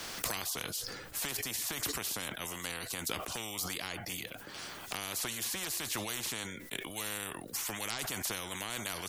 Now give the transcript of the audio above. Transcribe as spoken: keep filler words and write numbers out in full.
process. fifty-six percent of Americans oppose the idea. Uh, so you see a situation where, from what I can tell in my analysis,